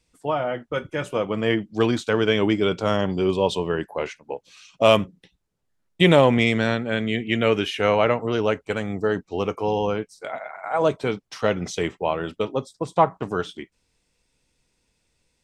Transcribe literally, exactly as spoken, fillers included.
flag, but guess what? When they released everything a week at a time, it was also very questionable. Um, you know me, man, and you you know the show. I don't really like getting very political. It's I, I like to tread in safe waters, but let's let's talk diversity.